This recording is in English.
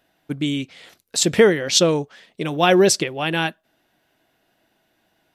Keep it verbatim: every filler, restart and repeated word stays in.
would be superior. So, you know, why risk it? Why not